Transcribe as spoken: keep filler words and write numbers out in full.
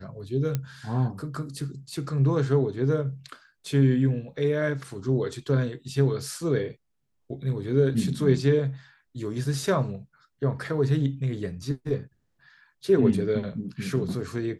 上。我觉得哦，更更就就更多的时候，我觉得去用 A I 辅助我去锻炼一些我的思维，我那我觉得去做一嗯些有意思的项目，让我开阔一些那个眼界，这我觉嗯嗯觉得嗯嗯嗯是我做出的一个